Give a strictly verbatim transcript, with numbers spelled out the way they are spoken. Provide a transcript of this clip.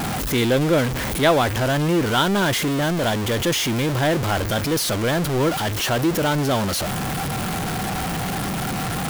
तेलंगण ह्या वाठारांनी रानां आशिल्ल्यान राज्याच्या शिमे भायर भारतांतलें सगळ्यांत व्हड आच्छादीत रान जावन आसा.